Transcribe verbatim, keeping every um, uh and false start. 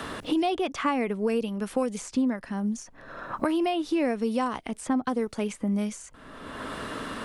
He may get tired of waiting before the steamer comes, or he may hear of a yacht at some other place than this.